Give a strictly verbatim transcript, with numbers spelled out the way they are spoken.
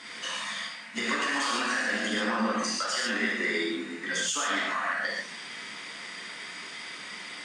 Después tenemos algunas características de participación de, de, de los usuarios.